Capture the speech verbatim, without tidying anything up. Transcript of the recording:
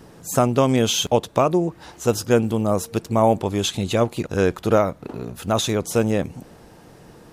Sandomierz odpadł ze względu na zbyt małą powierzchnię działki, która w naszej ocenie